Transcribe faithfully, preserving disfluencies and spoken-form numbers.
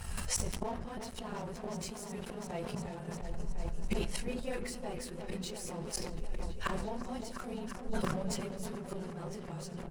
Sift one pint of flour with one teaspoonful of baking powder. Beat three yolks of eggs with a pinch of salt. Add one pint of cream and one tablespoonful of melted butter.